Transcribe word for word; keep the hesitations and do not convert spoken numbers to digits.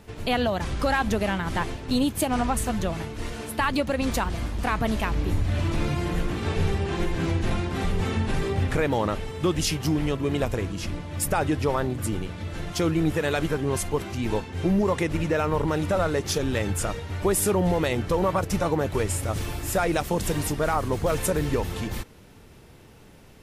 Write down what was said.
E allora, coraggio Granata, inizia una nuova stagione. Stadio Provinciale, Trapani Campi. Cremona, dodici giugno duemilatredici. Stadio Giovanni Zini. C'è un limite nella vita di uno sportivo, un muro che divide la normalità dall'eccellenza. Può essere un momento, una partita come questa. Se hai la forza di superarlo, puoi alzare gli occhi.